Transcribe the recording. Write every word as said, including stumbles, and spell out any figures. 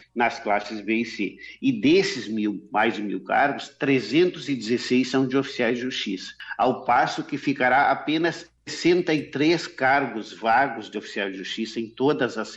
nas classes B e C. E desses mil, mais de mil cargos, trezentos e dezesseis são de oficiais de justiça, ao passo que ficará apenas sessenta e três cargos vagos de oficiais de justiça em todas as